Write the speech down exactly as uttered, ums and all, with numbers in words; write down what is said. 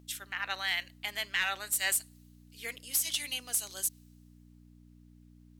for Madeline, and then Madeline says, Your, you said your name was Elizabeth.